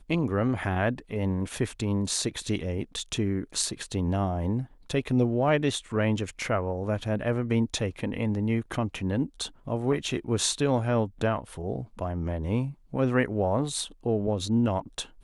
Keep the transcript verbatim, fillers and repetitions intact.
Ingram had, in fifteen sixty-eight to sixty-nine, taken the widest range of travel that had ever been taken in the new continent, of which it was still held doubtful by many whether it was or was not